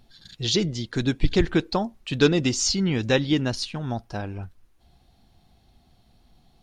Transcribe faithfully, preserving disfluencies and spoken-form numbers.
J'ai dit que depuis quelque temps tu donnais des signes d'aliénation mentale.